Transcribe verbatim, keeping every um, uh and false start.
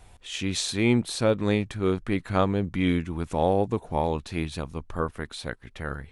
She seemed suddenly to have become imbued with all the qualities of the perfect secretary.